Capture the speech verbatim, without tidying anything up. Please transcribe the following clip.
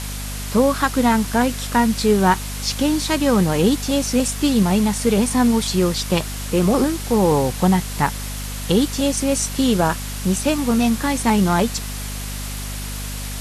東博覧会期間中は試験車両の エイチエスエスティーゼロさん を使用してデモ運行を行った。エイチエスエスティー はにせんごねん開催の愛知